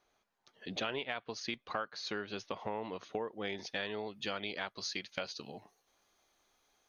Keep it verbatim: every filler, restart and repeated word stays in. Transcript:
Johnny Appleseed Park serves as the home of Fort Wayne's annual Johnny Appleseed Festival.